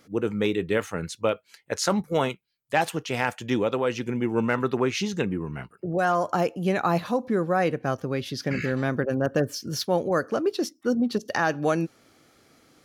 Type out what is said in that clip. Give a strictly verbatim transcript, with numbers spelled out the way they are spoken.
would have made a difference. But at some point, that's what you have to do. Otherwise, you're going to be remembered the way she's going to be remembered. Well, I, you know, I hope you're right about the way she's going to be remembered, and that this, this won't work. Let me just let me just add one